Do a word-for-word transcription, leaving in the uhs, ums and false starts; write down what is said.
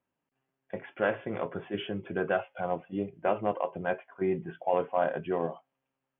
Expressing opposition to the death penalty does not automatically disqualify a juror.